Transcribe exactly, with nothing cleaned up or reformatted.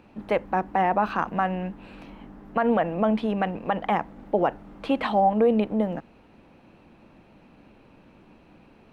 เจ็บแป๊บๆอะค่ะมันมันเหมือนบางทีมันมันแอบปวดที่ท้องด้วยนิดนึง